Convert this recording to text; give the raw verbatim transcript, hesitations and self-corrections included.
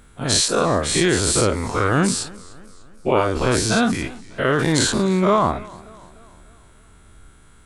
I still hear them, Clarence. Why, like empty. Everything's gone.